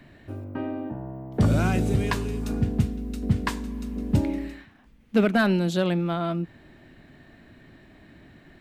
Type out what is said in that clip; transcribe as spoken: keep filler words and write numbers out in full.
Dobar dan, želim